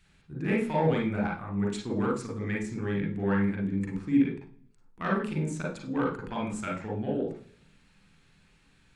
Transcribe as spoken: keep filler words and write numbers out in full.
The day following that on which the works of the masonry and boring had been completed, Barbicane set to work upon the central mold.